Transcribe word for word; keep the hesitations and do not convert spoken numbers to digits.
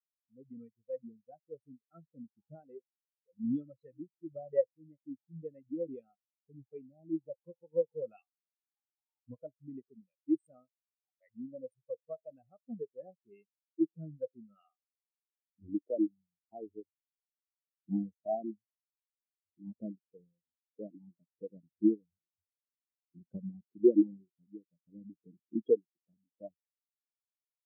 Mmoja wa wachezaji wenzake wa Saint Anthony Kitale walimimia mashabiki baada ya Kenya kuishinda Nigeria kwenye fainali za Coca-Cola. Mwaka elfu mbili kumi na tisa akajiunga na Sofapaka na hapa ndoto yake ikaanza kung'aa. Nilikuwa na high hopes na sana na hata nilikuwa naanza kucheza mpira. Nikamwachilia na nikajua kwa sababu hicho ni kitabu changu.